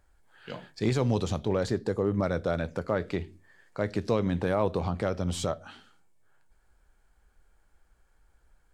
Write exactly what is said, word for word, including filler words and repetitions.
Joo. Se iso muutoshan tulee sitten, kun ymmärretään, että kaikki, kaikki toiminta ja autohan käytännössä